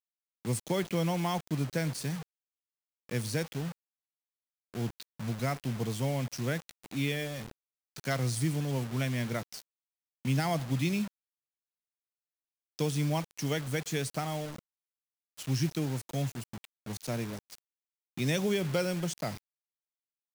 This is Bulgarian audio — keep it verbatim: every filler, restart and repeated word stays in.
в който едно малко детенце е взето от богат, образован човек и е така развивано в големия град. Минават години, този млад човек вече е станал служител в консулството в Цариград. И неговия беден баща